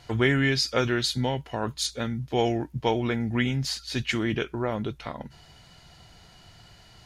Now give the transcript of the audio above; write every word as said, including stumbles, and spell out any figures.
Various other small parks and bowling greens situated around the town.